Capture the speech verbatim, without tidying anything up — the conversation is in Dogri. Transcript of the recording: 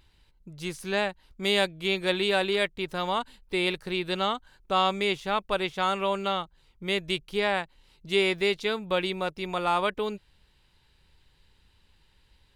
जिसलै में अग्गें ग'ली आह्‌ली हट्टी थमां तेल खरीदना आं तां म्हेशा परेशान रौह्‌न्नां। में दिक्खेआ ऐ जे एह्दे च बड़ी मती मलाबट होंदी ऐ।